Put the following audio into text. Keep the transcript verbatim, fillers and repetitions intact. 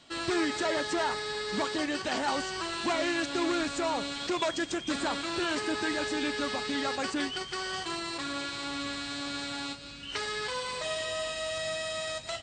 D J Attack, rocking in the house. Where is the whistle? Come on, you check this out. This is the thing I'm feeling to rocky on my team.